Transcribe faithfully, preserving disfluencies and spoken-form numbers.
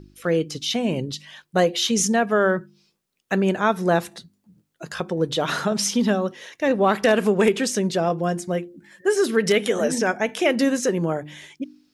afraid to change. Like she's never, I mean, I've left a couple of jobs, you know, I walked out of a waitressing job once. I'm like, this is ridiculous. I can't do this anymore.